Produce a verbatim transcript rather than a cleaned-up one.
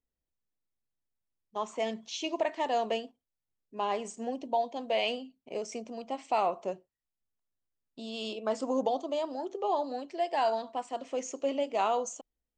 Nossa, é antigo pra caramba, hein? Mas muito bom também. Eu sinto muita falta. E, mas o Bourbon também é muito bom, muito legal. O ano passado foi super legal.